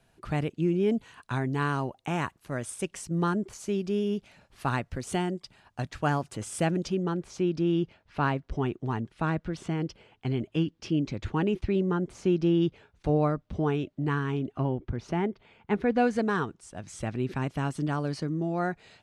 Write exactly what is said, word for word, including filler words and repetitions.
Credit Union are now at, for a six-month C D, five percent, a twelve to seventeen-month C D, five point one five percent, and an eighteen to twenty-three-month C D, four point nine zero percent. And for those amounts of seventy-five thousand dollars or more,